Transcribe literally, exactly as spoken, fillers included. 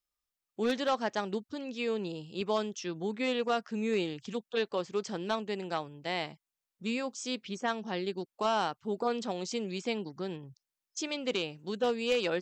올 들어 가장 높은 기온이 이번 주 목요일과 금요일 기록될 것으로 전망되는 가운데 뉴욕시 비상관리국과 보건정신위생국은 시민들이 무더위에